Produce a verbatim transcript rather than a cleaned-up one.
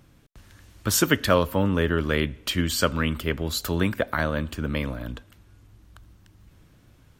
Pacific Telephone later laid two submarine cables to link the island to the mainland.